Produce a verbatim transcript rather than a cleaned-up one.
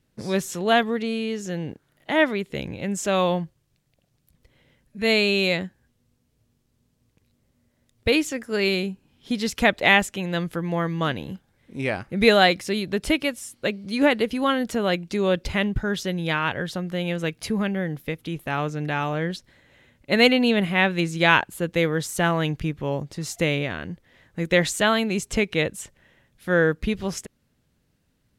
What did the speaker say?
with celebrities and everything. And so they basically, he just kept asking them for more money. Yeah. It'd be like, so you, the tickets, like you had, if you wanted to like do a ten person yacht or something, it was like two hundred fifty thousand dollars. And they didn't even have these yachts that they were selling people to stay on. Like they're selling these tickets for people st-